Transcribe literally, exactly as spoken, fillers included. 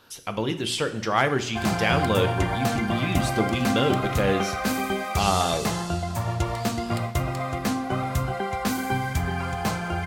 I believe there's certain drivers you can download where you can use the Wiimote because uh,